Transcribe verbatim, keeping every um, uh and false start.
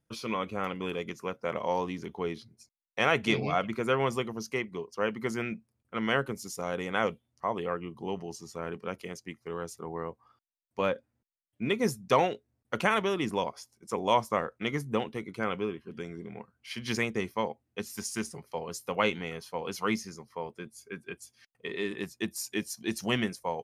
personal accountability that gets left out of all these equations. And I get mm-hmm. why, because everyone's looking for scapegoats, right? Because in an American society, and I would probably argue global society, but I can't speak for the rest of the world. But niggas don't, accountability is lost. It's a lost art. Niggas don't take accountability for things anymore. Shit just ain't their fault. It's the system's fault. It's the white man's fault. It's racism fault. It's it's it's it's it's it's it's women's fault.